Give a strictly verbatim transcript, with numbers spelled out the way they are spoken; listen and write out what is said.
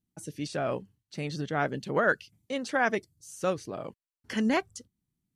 philosophy show changed the drive into work in traffic so slow. Connect